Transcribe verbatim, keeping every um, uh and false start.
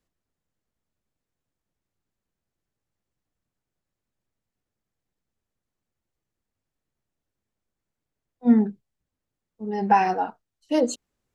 嗯，我明白了。所以